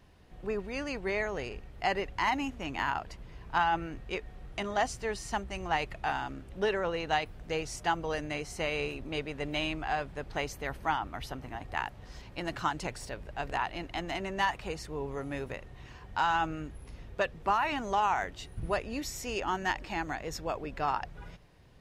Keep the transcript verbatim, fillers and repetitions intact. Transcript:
We really rarely edit anything out. Um, it, unless there's something like, um, literally like they stumble and they say maybe the name of the place they're from or something like that in the context of, of that. And, and, and in that case, we'll remove it. Um, but by and large, what you see on that camera is what we got.